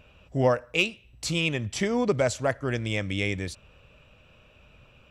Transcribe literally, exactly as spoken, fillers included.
who are eighteen and two, the best record in the N B A this